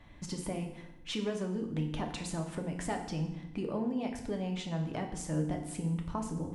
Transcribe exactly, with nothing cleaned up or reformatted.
to say, she resolutely kept herself from accepting the only explanation of the episode that seemed possible.